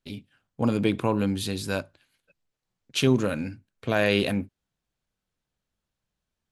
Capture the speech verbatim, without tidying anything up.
one of the big problems is that children play and